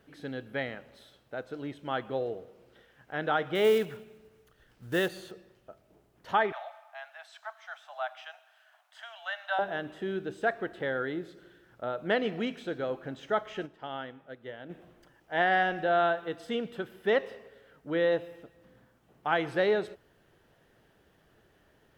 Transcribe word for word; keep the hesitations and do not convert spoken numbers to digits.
weeks in advance. That's at least my goal. And I gave this title and this scripture selection to Linda and to the secretaries uh, many weeks ago, construction time again, and uh, it seemed to fit with Isaiah's